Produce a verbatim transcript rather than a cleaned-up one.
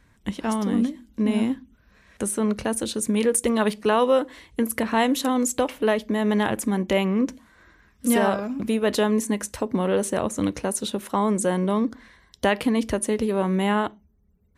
Ich Hast auch nicht. nicht. Nee. Ja. Das ist so ein klassisches Mädelsding, aber ich glaube, insgeheim schauen es doch vielleicht mehr Männer, als man denkt. Das ja. ist ja wie bei Germany's Next Topmodel, das ist ja auch so eine klassische Frauensendung. Da kenne ich tatsächlich aber mehr